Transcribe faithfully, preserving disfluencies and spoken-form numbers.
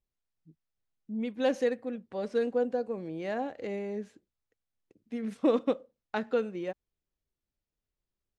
Mi placer culposo en cuanto a comida es tipo a escondidas.